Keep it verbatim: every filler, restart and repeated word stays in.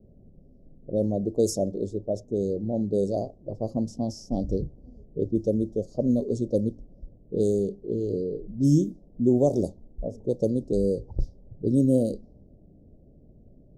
vraiment di koy sant aussi parce que moom déjà dafa xam sens santé et puis tamit xam na aussi tamit bii lu war la parce que tamit dañu ne